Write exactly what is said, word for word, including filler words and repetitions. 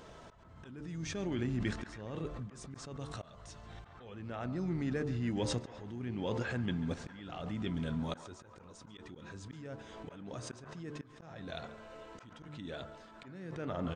الذي يشار إليه باختصار باسم صداقات، أعلن عن يوم ميلاده وسط حضور واضح من ممثلي العديد من المؤسسات الرسمية والحزبية والمؤسساتية الفاعلة في تركيا، كناية عن